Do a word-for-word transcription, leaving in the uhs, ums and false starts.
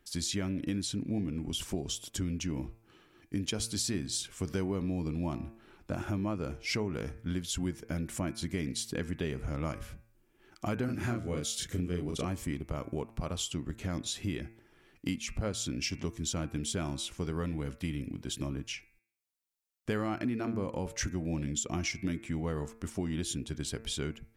this young innocent woman was forced to endure. Injustice is, for there were more than one, that her mother, Shole, lives with and fights against every day of her life. I don't have words to convey what I feel about what Parastu recounts here. Each person should look inside themselves for their own way of dealing with this knowledge. There are any number of trigger warnings I should make you aware of before you listen to this episode.